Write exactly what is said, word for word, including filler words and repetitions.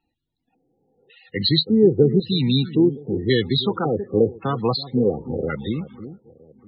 Existuje zažitý mýtus, že vysoká šlechta vlastnila hrady